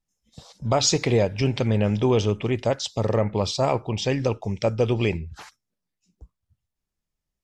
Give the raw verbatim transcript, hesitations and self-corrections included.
Va ser creat juntament amb dues autoritats per reemplaçar el Consell del Comtat de Dublín.